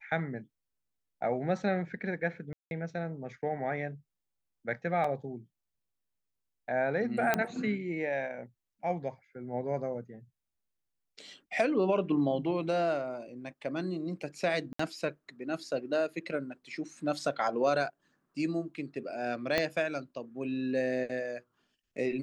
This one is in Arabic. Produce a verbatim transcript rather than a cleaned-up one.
تحمل. او مثلا فكره جت في دماغي مثلا مشروع معين بكتبها على طول. آه لقيت بقى مم. نفسي آه اوضح في الموضوع دوت يعني. حلو برضو الموضوع ده، انك كمان ان انت تساعد نفسك بنفسك، ده فكرة انك تشوف نفسك على الورق، دي ممكن تبقى مراية فعلا. طب وال